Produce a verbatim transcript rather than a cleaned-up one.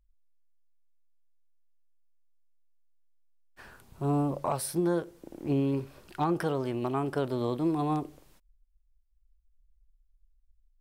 Aslında Ankaralıyım ben. Ankara'da doğdum ama